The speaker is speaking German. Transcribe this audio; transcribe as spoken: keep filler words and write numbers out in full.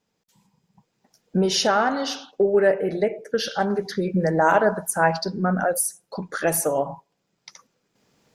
Mechanisch oder elektrisch angetriebene Lader bezeichnet man als Kompressor.